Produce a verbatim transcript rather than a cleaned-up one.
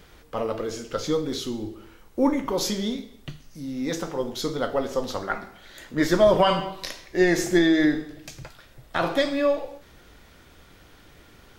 para la presentación de su único C D y esta producción de la cual estamos hablando. Mi estimado Juan, este, Artemio